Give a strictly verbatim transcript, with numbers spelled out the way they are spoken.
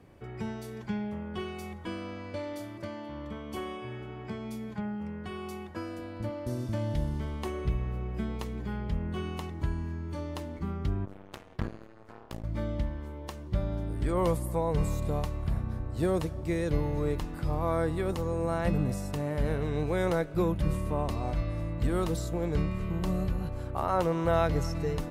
You're a falling star, you're the getaway car, you're the line in the sand when I go too far. You're the swimming pool on an August day.